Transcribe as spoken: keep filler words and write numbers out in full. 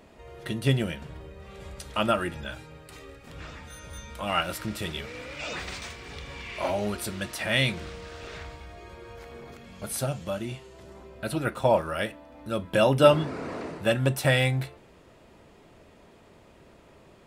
Continuing. I'm not reading that. Alright, let's continue. Oh, it's a Metang. What's up, buddy? That's what they're called, right? No, Beldum, then Metang.